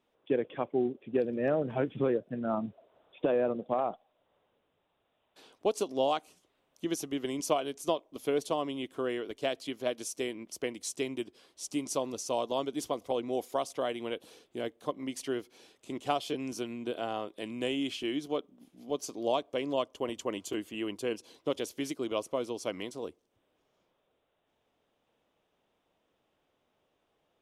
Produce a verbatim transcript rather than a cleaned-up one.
get a couple together now, and hopefully I can um, stay out on the park. What's it like? Give us a bit of an insight. It's not the first time in your career at the Cats you've had to stand, spend extended stints on the sideline, but this one's probably more frustrating when it, you know, mixture of concussions and uh, and knee issues. What what's it like? Been like twenty twenty-two for you in terms not just physically, but I suppose also mentally.